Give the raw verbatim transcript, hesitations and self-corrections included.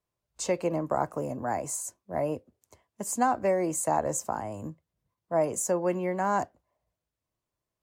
chicken and broccoli and rice, right? It's not very satisfying, right? So when you're not